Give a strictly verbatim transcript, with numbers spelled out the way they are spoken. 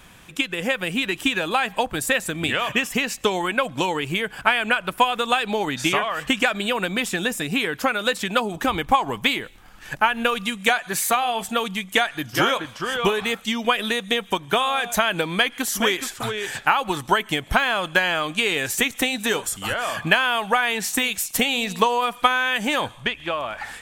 Get to heaven, he the key to life, open sesame. Yep. This his story, no glory here. I am not the father like Maury, dear. Sorry. He got me on a mission, listen here, trying to let you know who coming, Paul Revere. I know you got the sauce, know you got the drill, got the drill. But if you ain't living for God, time to make a switch. Make a switch. I was breaking pounds down, yeah, sixteen zips. Yeah. Now I'm writing sixteens, Lord, find him. Big God.